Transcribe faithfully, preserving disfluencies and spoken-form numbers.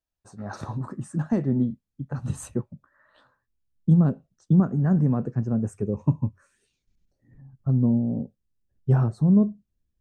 ですね、あの僕、イスラエルにいたんですよ。今、今、なんで今って感じなんですけど、あの、いや、その